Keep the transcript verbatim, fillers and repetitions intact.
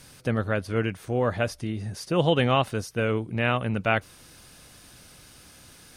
Democrats voted for Heastie, still holding office, though now in the back.